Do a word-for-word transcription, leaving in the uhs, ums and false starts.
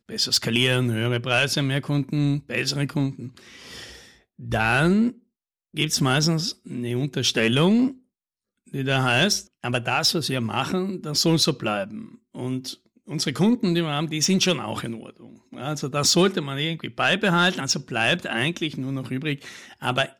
besser skalieren, höhere Preise, mehr Kunden, bessere Kunden. Dann gibt es meistens eine Unterstellung, die da heißt, aber das, was wir machen, das soll so bleiben. Und unsere Kunden, die wir haben, die sind schon auch in Ordnung. Also das sollte man irgendwie beibehalten, also bleibt eigentlich nur noch übrig, aber